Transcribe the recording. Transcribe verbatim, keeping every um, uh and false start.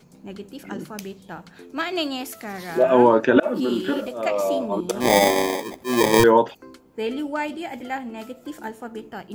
Negatif alfa beta. Maknanya sekarang Y dekat sini value Y dia adalah negatif alfa beta.